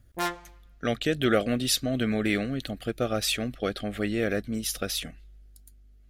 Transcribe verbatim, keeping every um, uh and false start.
L'enquête de l'arrondissement de Mauléon est en préparation pour être envoyée à l'administration.